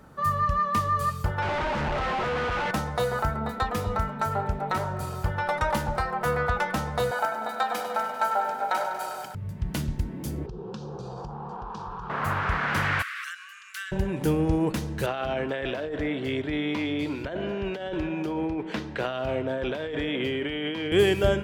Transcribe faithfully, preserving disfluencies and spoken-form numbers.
ನನ್ನನ್ನು ಕಾಣಲರಿಯಿರಿ, ನನ್ನನ್ನು ಕಾಣಲರಿಯಿರಿ.